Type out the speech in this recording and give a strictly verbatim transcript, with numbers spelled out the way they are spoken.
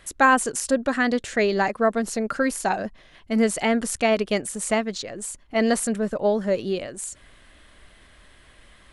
Sparset stood behind a tree like Robinson Crusoe in his ambuscade against the savages, and listened with all her ears.